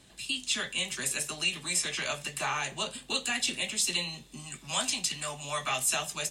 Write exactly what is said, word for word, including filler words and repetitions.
piqued your interest as the lead researcher of the guide? What what got you interested in wanting to know more about Southwest